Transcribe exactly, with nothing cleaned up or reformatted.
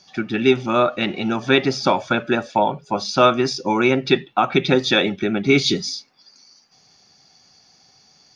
to deliver an innovative software platform for service-oriented architecture implementations.